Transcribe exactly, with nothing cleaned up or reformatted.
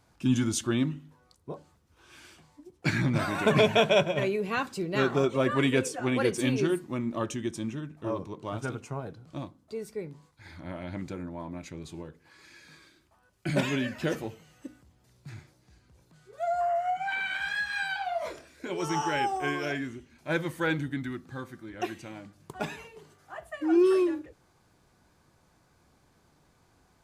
Can you do the scream? What? I'm not gonna do it. No, you have to now. The, the, like when he gets when he what gets injured, when R two gets injured or oh, blasted. I've never tried. Oh. Do the scream. I haven't done it in a while. I'm not sure this will work. Everybody, careful. That wasn't great. I, I, I have a friend who can do it perfectly every time. I mean, I'd say I'm